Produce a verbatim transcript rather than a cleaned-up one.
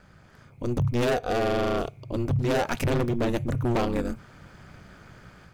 untuk dia uh, untuk dia akhirnya lebih banyak berkembang gitu.